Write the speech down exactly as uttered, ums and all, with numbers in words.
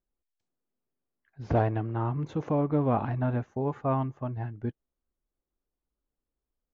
Seinem Namen zufolge war einer der Vorfahren von Herrn Bütt